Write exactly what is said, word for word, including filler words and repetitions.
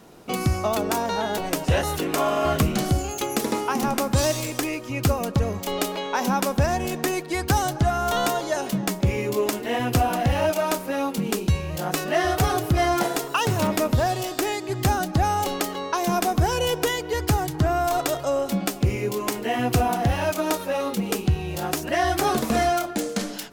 All I have is testimonies. I have a very big God, oh. I have a very big God, oh, yeah. He will never ever fail me. He has never failed. I have a very big God, oh. I have a very big God, oh, oh. He will never ever fail me. He has never failed.